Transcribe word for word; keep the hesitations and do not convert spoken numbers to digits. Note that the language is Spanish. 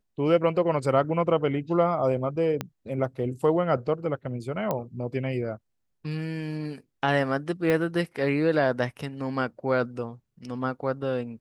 ¿Tú de pronto conocerás alguna otra película, además de en las que él fue buen actor, de las que mencioné, o no tienes idea? Mm, además de Piratas del Caribe, la verdad es que no me acuerdo. No me acuerdo de